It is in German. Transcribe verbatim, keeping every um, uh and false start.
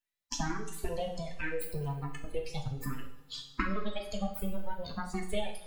Plan von dem der einzelnen Länder präsentieren soll. Andere wichtige Ziele wurden aber sehr selten